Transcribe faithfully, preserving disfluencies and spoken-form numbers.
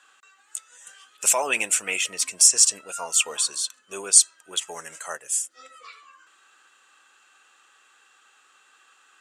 The following information is consistent with all sources. Lewis was born in Cardiff.